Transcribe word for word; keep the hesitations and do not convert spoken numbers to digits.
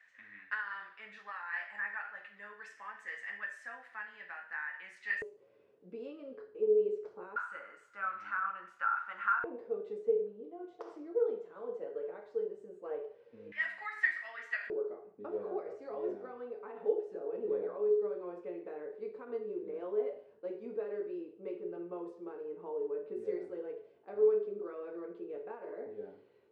mm-hmm. um, in July, and I got like no responses. And what's so funny about that is just being in, in these classes downtown and stuff, and having coaches say to me, you know, Chelsea, you're really talented. Like, actually, this is like, mm-hmm. yeah, of course, there's always stuff to work on. Yeah. Of course, you're always yeah. growing. I hope so. Anyway, yeah. you're always growing, always getting better. If you come in, you nail it. Like, you better be making the most money in Hollywood, because yeah. seriously, like, everyone can grow, everyone can get better. Yeah.